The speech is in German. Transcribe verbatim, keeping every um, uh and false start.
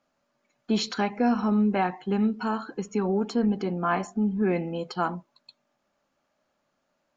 Die Strecke Homberg–Limpach ist die Route mit den meisten Höhenmetern.